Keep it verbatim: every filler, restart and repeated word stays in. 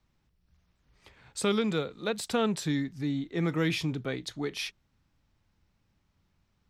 So, Linda, let's turn to the immigration debate, which